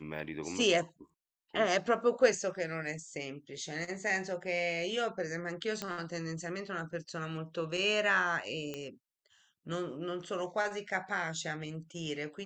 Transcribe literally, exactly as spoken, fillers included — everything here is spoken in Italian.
in merito, come Sì, è, come- eh, è proprio questo che non è semplice, nel senso che io, per esempio, anch'io sono tendenzialmente una persona molto vera e non, non sono quasi capace a mentire,